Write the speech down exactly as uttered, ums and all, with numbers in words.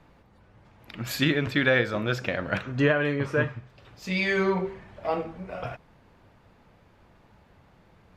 See you in two days on this camera. Do you have anything to say? See you on... Uh